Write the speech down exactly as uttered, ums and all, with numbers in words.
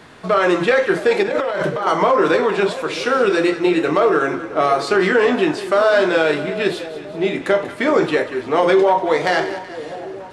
By an injector thinking they're going to have to buy a motor. They were just for sure that it needed a motor. And uh, sir, your engine's fine. Uh, you just need a couple fuel injectors. No, they walk away happy.